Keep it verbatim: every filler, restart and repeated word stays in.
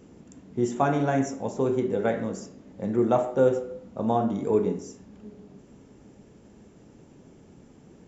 his funny lines also hit the right notes and drew laughter among the audience